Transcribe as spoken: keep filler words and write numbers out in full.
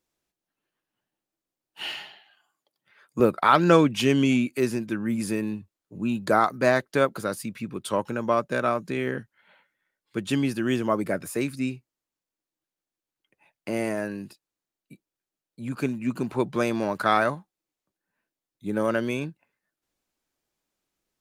Look, I know Jimmy isn't the reason we got backed up because I see people talking about that out there. But Jimmy's the reason why we got the safety. And you can you can put blame on Kyle. You know what I mean?